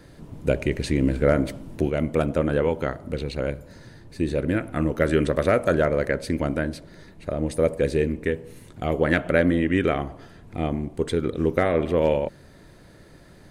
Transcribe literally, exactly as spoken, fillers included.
d'aquí que siguin més grans puguem plantar una llavor que vés a saber si germina. En ocasions ha passat, al llarg d'aquests cinquanta anys s'ha demostrat que gent que ha guanyat Premi Vila, potser locals o